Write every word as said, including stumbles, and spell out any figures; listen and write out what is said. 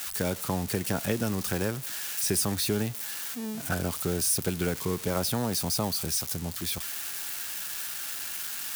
Quand quelqu'un aide un autre élève, c'est sanctionné, mmh. alors que ça s'appelle de la coopération, et sans ça, on serait certainement plus sûr.